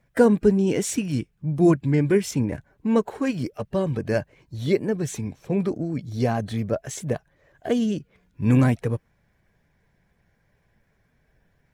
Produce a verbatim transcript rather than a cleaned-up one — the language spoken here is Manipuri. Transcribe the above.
ꯀꯝꯄꯅꯤ ꯑꯁꯤꯒꯤ ꯕꯣꯔꯗ ꯃꯦꯝꯕꯔꯁꯤꯡꯅ ꯃꯈꯣꯏꯒꯤ ꯑꯄꯥꯝꯕꯗ ꯌꯦꯠꯅꯕꯁꯤꯡ ꯐꯣꯡꯗꯣꯛꯎ ꯌꯥꯗ꯭ꯔꯤꯕ ꯑꯁꯤꯗ ꯑꯩ ꯅꯨꯡꯉꯥꯏꯇꯕ